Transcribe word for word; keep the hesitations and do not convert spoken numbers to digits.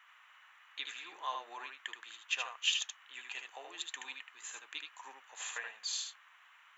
If you are worried to be judged, you can always do it with a big group of friends.